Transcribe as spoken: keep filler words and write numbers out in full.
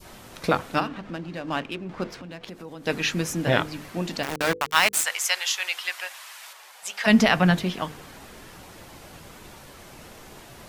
Klar. Ja, hat man die da mal eben kurz von der Klippe runtergeschmissen. Da ja. Sie wohnte da in Leubereiz, da ist ja eine schöne Klippe. Sie könnte aber natürlich auch